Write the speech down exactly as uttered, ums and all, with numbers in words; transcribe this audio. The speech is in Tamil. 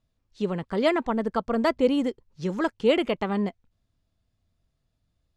இவன கல்யாணம் பண்ணதுக்கு அப்புறம் தான் தெரியுது எவ்ளோ கேடு கெட்டவன்னு.